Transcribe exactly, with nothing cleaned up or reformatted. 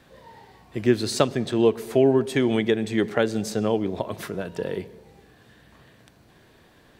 It gives us something to look forward to when we get into your presence, and oh, we long for that day.